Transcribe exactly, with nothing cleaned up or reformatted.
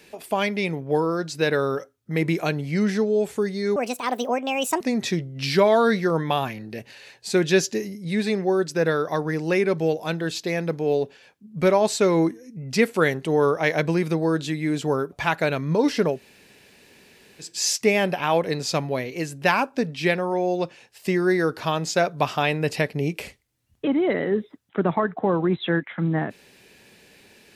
Finding words that are maybe unusual for you. Or just out of the ordinary. Something to jar your mind. So just using words that are, are relatable, understandable, but also different. Or I, I believe the words you use were pack an emotional, stand out in some way. Is that the general theory or concept behind the technique? It is. For the hardcore research from the